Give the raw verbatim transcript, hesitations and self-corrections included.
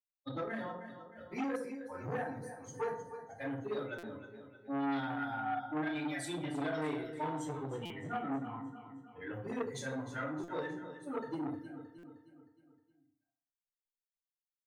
Un torneo, Rivers y con los grandes, por supuesto. Acá no estoy hablando de una, una alineación titular de once juveniles. No, no, no. Pero los pibes que ya demostraron su poder son los que tienen que